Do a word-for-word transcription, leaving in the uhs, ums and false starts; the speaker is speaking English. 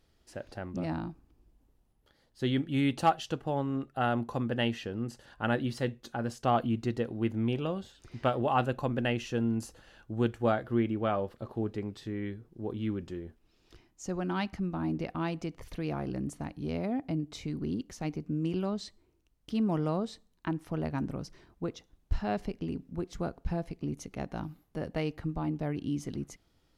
September. Yeah. So you you touched upon um, combinations, and you said at the start you did it with Milos, but what other combinations would work really well according to what you would do? So when I combined it, I did three islands that year in two weeks. I did Milos, Kimolos, and Folegandros, which perfectly, which work perfectly together. That they combine very easily. To-